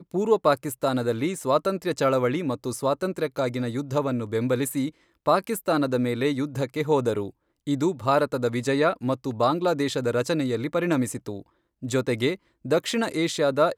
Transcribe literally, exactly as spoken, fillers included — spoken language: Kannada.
ಪೂರ್ವ ಪಾಕಿಸ್ತಾನದಲ್ಲಿ ಸ್ವಾತಂತ್ರ್ಯ ಚಳವಳಿ ಮತ್ತು ಸ್ವಾತಂತ್ರ್ಯಕ್ಕಾಗಿನ ಯುದ್ಧವನ್ನು ಬೆಂಬಲಿಸಿ, ಪಾಕಿಸ್ತಾನದ ಮೇಲೆ ಯುದ್ಧಕ್ಕೆ ಹೋದರು, ಇದು ಭಾರತದ ವಿಜಯ ಮತ್ತು ಬಾಂಗ್ಲಾದೇಶದ ರಚನೆಯಲ್ಲಿ ಪರಿಣಮಿಸಿತು, ಜೊತೆಗೆ ದಕ್ಷಿಣ ಏಷ್ಯಾದ